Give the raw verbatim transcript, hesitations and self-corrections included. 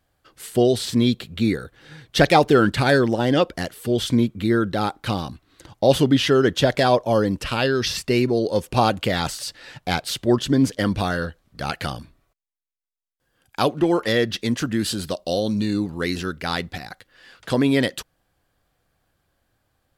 Full Sneak Gear. Check out their entire lineup at full sneak gear dot com. Also be sure to check out our entire stable of podcasts at sportsmans empire dot com. Outdoor Edge introduces the all-new Razor Guide Pack, coming in at